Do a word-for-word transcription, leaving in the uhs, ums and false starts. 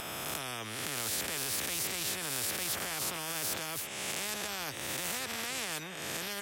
um, you know, the space station and the spacecraft and all that stuff. And uh, the head man, and there,